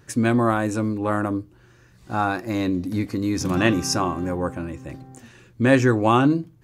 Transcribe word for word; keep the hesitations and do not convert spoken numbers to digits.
Memorize them, learn them, uh, and you can use them on any song. They'll work on anything. Measure one